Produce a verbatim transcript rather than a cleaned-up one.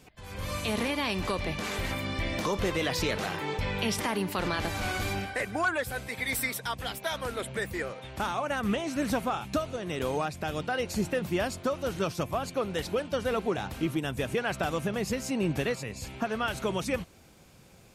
Herrera en COPE. COPE de la Sierra. Estar informado. En Muebles Anticrisis aplastamos los precios. Ahora mes del sofá. Todo enero o hasta agotar existencias, todos los sofás con descuentos de locura y financiación hasta doce meses sin intereses. Además, como siempre...